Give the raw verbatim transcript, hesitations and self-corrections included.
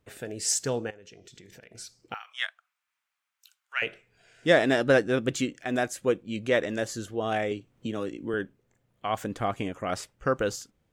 and he's still managing to do things. Um, yeah. Right. Yeah. And, uh, but, but you, and that's what you get. And this is why, you know, we're often talking across purpose